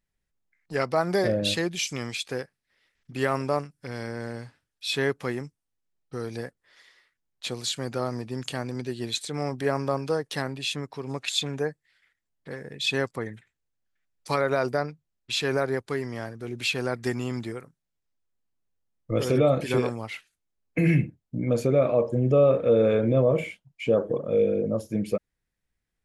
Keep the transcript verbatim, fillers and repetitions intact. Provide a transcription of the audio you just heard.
Ya ben de Ee, şey düşünüyorum işte bir yandan eee, şey yapayım böyle çalışmaya devam edeyim kendimi de geliştireyim ama bir yandan da kendi işimi kurmak için de eee, şey yapayım paralelden bir şeyler yapayım yani böyle bir şeyler deneyeyim diyorum. Öyle bir Mesela şey planım var. mesela aklında e, ne var? Şey yap, e, nasıl diyeyim sana?